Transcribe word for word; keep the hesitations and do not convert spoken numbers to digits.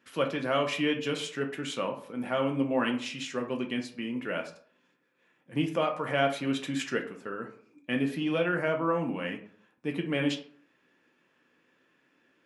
reflected how she had just stripped herself and how in the morning she struggled against being dressed. And he thought perhaps he was too strict with her, and if he let her have her own way, they could manage